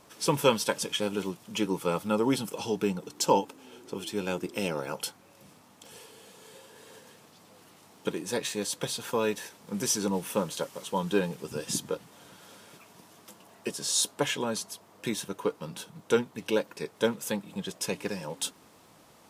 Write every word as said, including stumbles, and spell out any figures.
Some thermostats actually have a little jiggle valve. Now the reason for the hole being at the top is obviously to allow the air out. But it's actually a specified, and this is an old thermostat, that's why I'm doing it with this, but it's a specialised piece of equipment. Don't neglect it. Don't think you can just take it out